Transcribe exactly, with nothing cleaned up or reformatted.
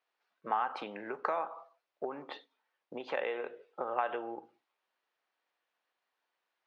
Martin Lücker und Michael Radu